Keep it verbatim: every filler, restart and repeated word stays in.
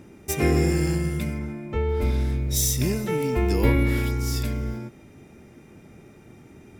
Серый дождь.